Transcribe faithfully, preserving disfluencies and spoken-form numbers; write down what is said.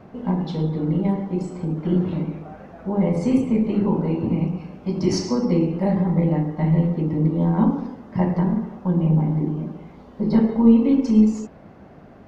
अब जो दुनिया की स्थिति है वो ऐसी स्थिति हो गई है कि जिसको देखकर हमें लगता है कि दुनिया अब खत्म होने वाली है। तो जब कोई भी चीज़